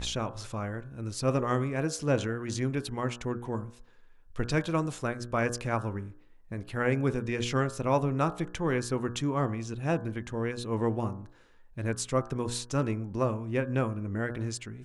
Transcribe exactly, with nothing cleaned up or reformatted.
A shot was fired, and the Southern Army at its leisure resumed its march toward Corinth, protected on the flanks by its cavalry, and carrying with it the assurance that although not victorious over two armies, it had been victorious over one, and had struck the most stunning blow yet known in American history.